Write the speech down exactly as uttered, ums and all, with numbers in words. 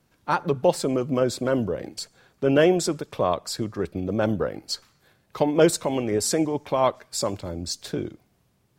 At the bottom of most membranes, the names of the clerks who'd written the membranes. Com- most commonly a single clerk, sometimes two.